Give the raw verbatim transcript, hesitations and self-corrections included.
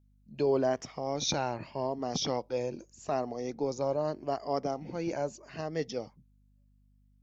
دولتها، شهرها، مشاغل، سرمایه گذاران و آدمهایی از همه جا